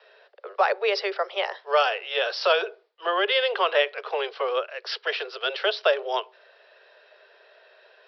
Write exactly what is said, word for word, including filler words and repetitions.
like, where to from here? Right, yeah. So Meridian and Contact are calling for expressions of interest. They want